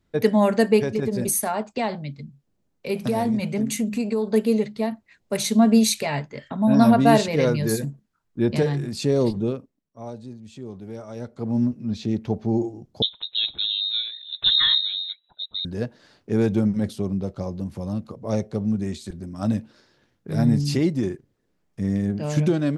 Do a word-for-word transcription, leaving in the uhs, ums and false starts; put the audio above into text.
Gittim orada bekledim bir P T T. saat gelmedim. E, He, gelmedim gittim. çünkü yolda gelirken başıma bir iş geldi. Ama ona He, bir haber iş geldi. veremiyorsun. Ve Yani te- şey oldu. Acil bir şey oldu veya ayakkabımın şeyi topu koptu. Eve dönmek zorunda kaldım falan. Ayakkabımı değiştirdim. Hani yani hmm, şeydi. e, şu doğru. dönemi